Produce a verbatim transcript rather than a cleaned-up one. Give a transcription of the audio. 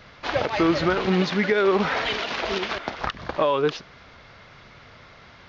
Up those mountains we go. Oh, this